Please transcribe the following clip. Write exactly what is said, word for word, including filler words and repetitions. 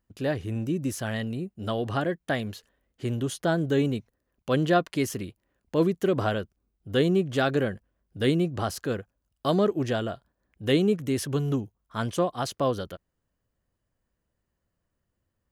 तल्या हिंदी दिसाळ्यांनी नवभारत टायम्स, हिंदुस्तान दैनिक, पंजाब केसरी, पवित्र भारत, दैनिक जागरण, दैनिक भास्कर, अमर उजाला, दैनिक देसबंधू हांचो आस्पाव जाता.